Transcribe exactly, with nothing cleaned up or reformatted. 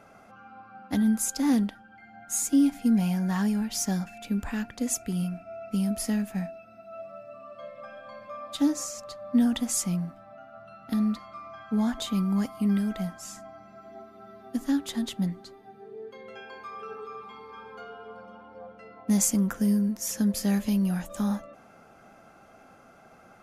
and instead see if you may allow yourself to practice being the observer, just noticing and watching what you notice without judgment. This includes observing your thoughts,